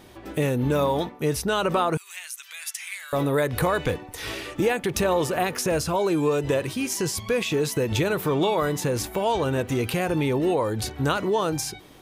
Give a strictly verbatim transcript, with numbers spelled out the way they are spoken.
And no, it's not about who has the best hair on the red carpet. The actor tells Access Hollywood that he's suspicious that Jennifer Lawrence has fallen at the Academy Awards not once,